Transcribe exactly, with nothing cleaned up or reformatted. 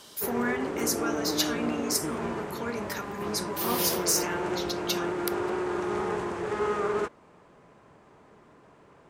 Foreign as well as Chinese-owned recording companies were also established in China.